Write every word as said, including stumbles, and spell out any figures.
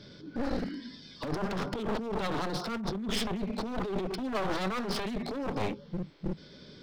او دا خپل کور د افغانستان زموږ شریک کور دی، د ټولو افغانانو شریک کور دی.